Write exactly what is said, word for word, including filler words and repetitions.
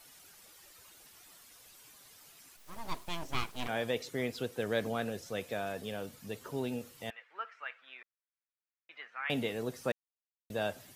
One of the things that, you know, I've experienced with the red one was like, uh, you know, the cooling, and it looks like you, you designed it. It looks like the